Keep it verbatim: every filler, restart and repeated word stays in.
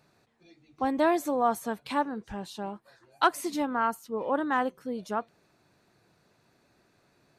When there is a loss of cabin pressure, oxygen masks will automatically drop.